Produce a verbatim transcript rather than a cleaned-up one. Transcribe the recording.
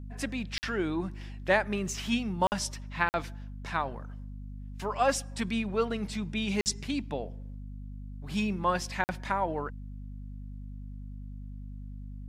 to be true, that means he must have power. For us to be willing to be his people, he must have power.